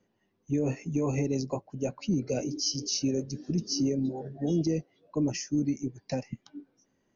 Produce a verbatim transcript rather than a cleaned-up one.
Yoherezwa kujya kwiga icyiciro gikurikiye mu rwunge rw'amashuri i Butare.